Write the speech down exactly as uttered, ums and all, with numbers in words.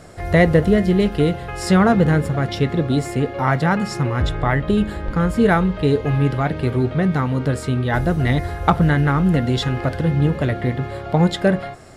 दतिया जिले के सियोड़ा विधानसभा क्षेत्र बीस से आजाद समाज पार्टी कांसीराम के उम्मीदवार के रूप में दामोदर सिंह यादव ने अपना नाम निर्देशन पत्र न्यू कलेक्ट्रेट पहुंचकर